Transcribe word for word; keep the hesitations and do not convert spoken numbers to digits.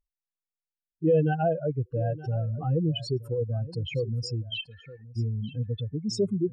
Yeah, and I, I get that. Um, I am interested for that uh, short message game, which I think is still from